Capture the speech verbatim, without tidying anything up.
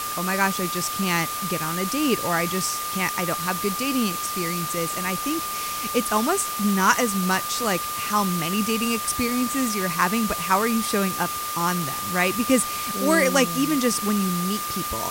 oh my gosh, I just can't get on a date, or I just can't, I don't have good dating experiences. And I think it's almost not as much like how many dating experiences you're having, but how are you showing up on them, right? Because, or like even just when you meet people,